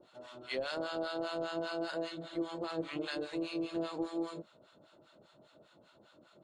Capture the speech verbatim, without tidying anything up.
يا أيها الذين أوتوا